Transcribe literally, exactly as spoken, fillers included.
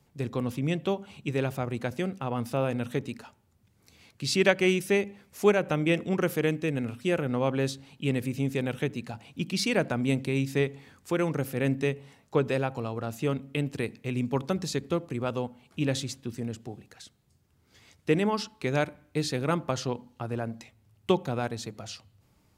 del conocimiento y de la fabricación avanzada energética. Quisiera que I C E fuera también un referente en energías renovables y en eficiencia energética, y quisiera también que I C E fuera un referente de la colaboración entre el importante sector privado y las instituciones públicas. Tenemos que dar ese gran paso adelante. Toca dar ese paso.